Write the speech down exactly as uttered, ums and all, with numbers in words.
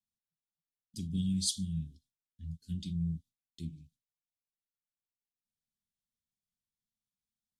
The boy smiled and continued digging.